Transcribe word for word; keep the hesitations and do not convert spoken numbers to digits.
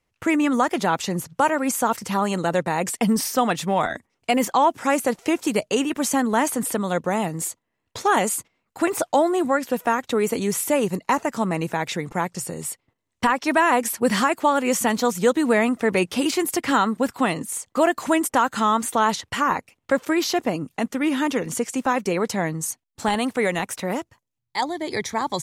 premium luggage options, buttery soft Italian leather bags, and so much more. And is all priced at fifty to eighty percent less than similar brands. Plus, Quince only works with factories that use safe and ethical manufacturing practices. Pack your bags with high-quality essentials you'll be wearing for vacations to come with Quince. Go to quince.com slash pack for free shipping and three hundred sixty-five day returns. Planning for your next trip? Elevate your travel